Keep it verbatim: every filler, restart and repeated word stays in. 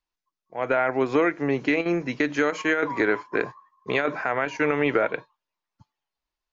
مادربزرگ میگه این دیگه جاشو یاد گرفته، میاد همشونو میبره.